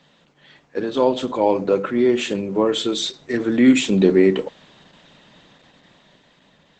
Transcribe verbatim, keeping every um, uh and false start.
It is also called the creation versus evolution debate.